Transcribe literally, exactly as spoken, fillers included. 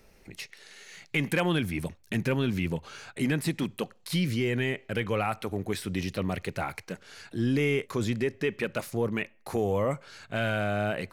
Entriamo nel vivo, entriamo nel vivo. Innanzitutto, chi viene regolato con questo Digital Market Act? Le cosiddette piattaforme core, eh,